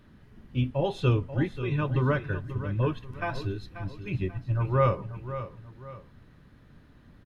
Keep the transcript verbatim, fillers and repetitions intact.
He also briefly held the record for the most passes completed in a row.